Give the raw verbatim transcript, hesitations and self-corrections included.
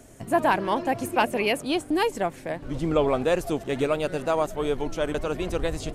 Za darmo taki spacer jest. Jest najzdrowszy. Widzimy Lowlandersów, Jagiellonia też dała swoje vouchery. Coraz więcej organizacji się